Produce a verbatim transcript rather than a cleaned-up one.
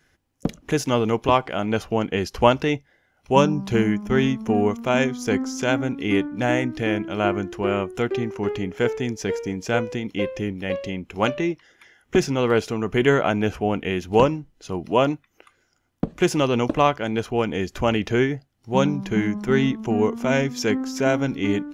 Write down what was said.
Place another note block, and this one is twenty. one, two, three, four, five, six, seven, eight, nine, ten, eleven, twelve, thirteen, fourteen, fifteen, sixteen, seventeen, eighteen, nineteen, twenty. Place another redstone repeater, and this one is one, so one. Place another note block, and this one is twenty-two. one, two, three, four, five, six, seven, eight,